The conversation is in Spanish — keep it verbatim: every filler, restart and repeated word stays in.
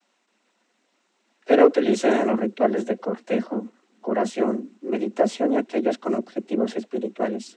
pero utiliza los rituales de cortejo, curación, meditación y aquellos con objetivos espirituales.